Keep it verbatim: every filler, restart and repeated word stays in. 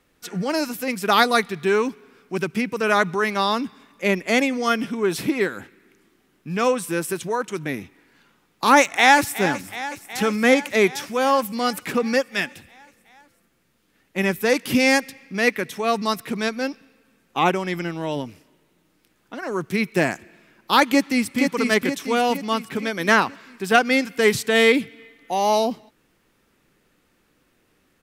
One of the things that I like to do with the people that I bring on, and anyone who is here knows this, that's worked with me, I ask them to make a twelve-month commitment. And if they can't make a twelve-month commitment, I don't even enroll them. I'm going to repeat that. I get these people to make a twelve-month commitment. Now, does that mean that they stay all